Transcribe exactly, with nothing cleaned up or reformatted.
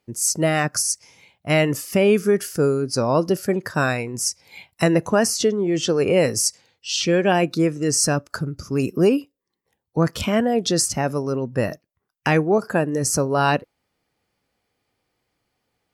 and snacks and favorite foods, all different kinds. And the question usually is, should I give this up completely, or can I just have a little bit? I work on this a lot.